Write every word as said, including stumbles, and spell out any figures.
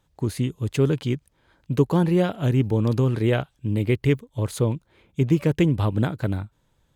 ᱠᱩᱥᱤ ᱚᱪᱚ ᱞᱟᱹᱜᱤᱫ ᱫᱳᱠᱟᱱ ᱨᱮᱭᱟᱜ ᱟᱹᱨᱤ ᱵᱚᱱᱚᱫᱚᱞ ᱨᱮᱭᱟᱜ ᱱᱮᱜᱮᱴᱤᱵᱷ ᱚᱨᱥᱚᱝ ᱤᱫᱤ ᱠᱟᱛᱮᱧ ᱵᱷᱟᱵᱽᱱᱟᱜ ᱠᱟᱱᱟ ᱾